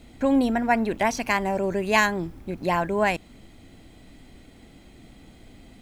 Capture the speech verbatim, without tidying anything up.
พรุ่งนี้มันวันหยุดราชการแล้วรู้หรือยังหยุดยาวด้วย